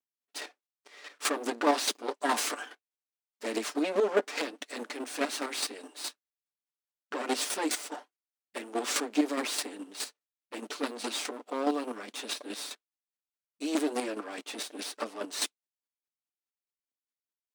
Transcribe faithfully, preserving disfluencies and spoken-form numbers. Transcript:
from the gospel offer that if we will repent and confess our sins, God is faithful and will forgive our sins and cleanse us from all unrighteousness, even the unrighteousness of unspeakable